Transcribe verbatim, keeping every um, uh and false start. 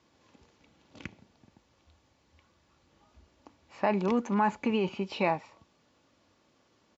салют в москве сейчас